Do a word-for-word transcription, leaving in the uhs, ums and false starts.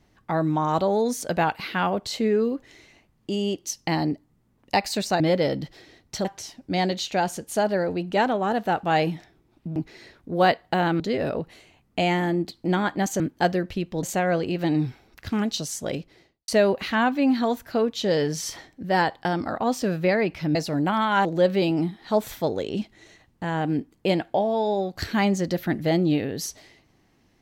our models about how to eat and exercise, committed to manage stress, et cetera. We get a lot of that by what um, do, and not necessarily other people necessarily even consciously. So having health coaches that um, are also very committed or not living healthfully um, in all kinds of different venues